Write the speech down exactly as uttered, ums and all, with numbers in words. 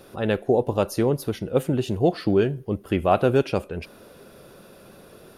einer Kooperation zwischen öffentlichen Hochschulen und privater Wirtschaft entstanden.